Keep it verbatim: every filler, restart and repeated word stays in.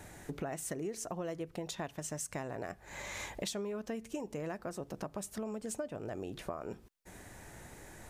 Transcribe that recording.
dupla S-szel írsz, ahol egyébként sárfeszesz kellene. És amióta itt kint élek, azóta tapasztalom, hogy ez nagyon nem így van.